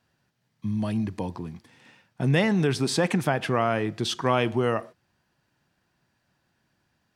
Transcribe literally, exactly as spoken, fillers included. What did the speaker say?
mind-boggling. And then there's the second factor I describe where